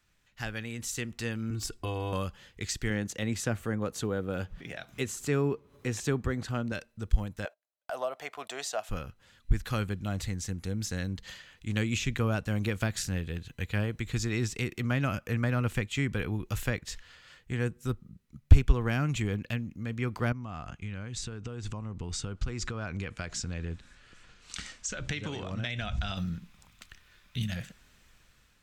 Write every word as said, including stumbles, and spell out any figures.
have any symptoms or experience any suffering whatsoever, yeah, it still it still brings home that the point that a lot of people do suffer with COVID nineteen symptoms, and you know you should go out there and get vaccinated, okay? Because it is it, it may not it may not affect you, but it will affect you know the people around you and, and maybe your grandma, you know, so those vulnerable. So please go out and get vaccinated. So people may not um you know